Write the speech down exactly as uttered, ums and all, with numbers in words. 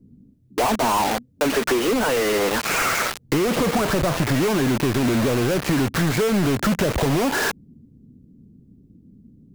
Bon, bah, ça me fait plaisir et... Et autre point très particulier, on a eu l'occasion de le dire déjà, tu es le plus jeune de toute la promo.